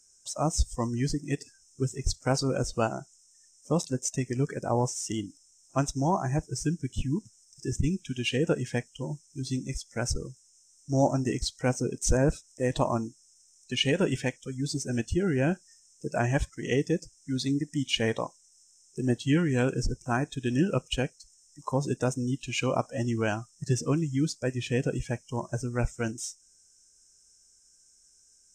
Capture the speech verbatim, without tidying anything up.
us from using it with Xpresso as well. First, let's take a look at our scene. Once more, I have a simple cube that is linked to the shader effector using Xpresso. More on the Xpresso itself later on. The shader effector uses a material that I have created using the bead shader. The material is applied to the nil object because it doesn't need to show up anywhere. It is only used by the shader effector as a reference.